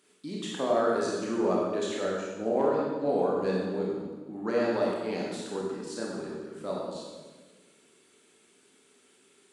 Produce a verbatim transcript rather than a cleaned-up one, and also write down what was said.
Each car, as it drew up, discharged more and more men and women who ran like ants toward the assembly of their fellows.